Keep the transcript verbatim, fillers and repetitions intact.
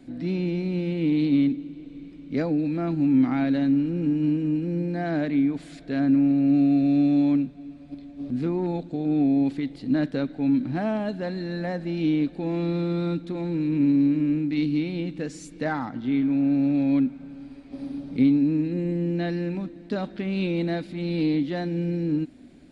الدين يوم هم على النار يفتنون ذوقوا فتنتكم هذا الذي كنتم به تستعجلون إن المتقين في جنة